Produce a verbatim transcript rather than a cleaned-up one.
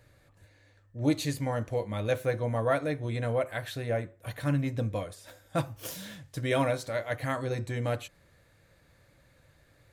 Which is more important, my left leg or my right leg? Well, you know what? Actually, I, I kind of need them both. To be honest, I, I can't really do much